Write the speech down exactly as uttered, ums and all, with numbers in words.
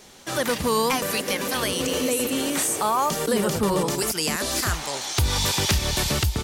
Liverpool, everything for ladies. Ladies of Liverpool with Leanne Campbell.